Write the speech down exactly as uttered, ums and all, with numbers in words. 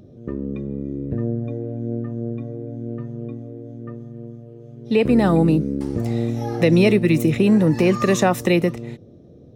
Liebe Naomi, wenn wir über unsere Kinder und die Elternschaft reden,